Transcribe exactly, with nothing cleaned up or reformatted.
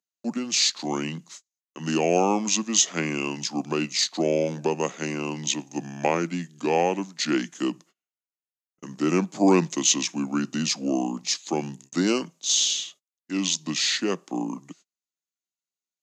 in strength, and the arms of his hands were made strong by the hands of the mighty God of Jacob. And then in parenthesis we read these words, from thence is the shepherd